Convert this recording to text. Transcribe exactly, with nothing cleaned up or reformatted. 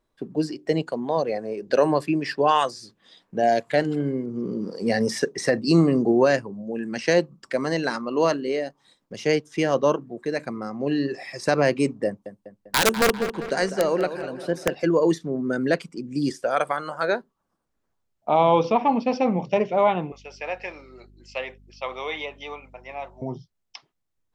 في الجزء التاني كان نار، يعني الدراما فيه مش وعظ، ده كان يعني س- صادقين من جواهم. والمشاهد كمان اللي عملوها اللي هي مشاهد فيها ضرب وكده كان معمول حسابها جدا. عارف برضو كنت عايز اقول لك على مسلسل حلو قوي اسمه مملكة ابليس، تعرف عنه حاجة؟ اه وصراحة مسلسل مختلف قوي عن المسلسلات ال- السي- السوداوية دي والمليانة رموز.